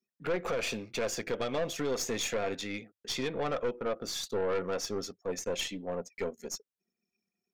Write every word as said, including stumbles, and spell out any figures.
Great question, Jessica. My mom's real estate strategy, she didn't want to open up a store unless it was a place that she wanted to go visit.